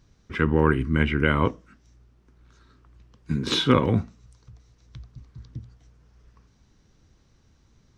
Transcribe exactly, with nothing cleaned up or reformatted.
which I've already measured out. And so